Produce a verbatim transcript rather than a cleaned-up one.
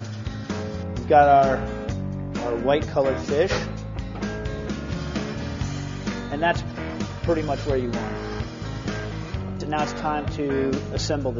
We've got our, our white colored fish. And that's pretty much where you want it. Now it's time to assemble the